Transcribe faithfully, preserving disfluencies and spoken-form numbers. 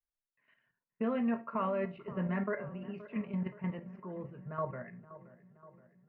Billanook College is a member of the Eastern Independent Schools of Melbourne.